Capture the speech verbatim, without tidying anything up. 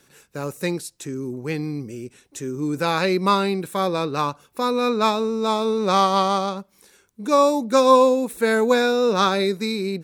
Thou think'st to win me to thy mind, fa-la-la, fa-la-la-la-la. Go, go, farewell I thee,